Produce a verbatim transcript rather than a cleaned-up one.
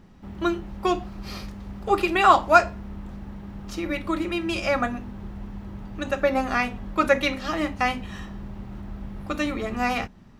มึงกูกูคิดไม่ออกว่าชีวิตกูที่ไม่มีเอมันมันจะเป็นยังไงกูจะกินข้าวยังไงกูจะอยู่ยังไงอ่ะ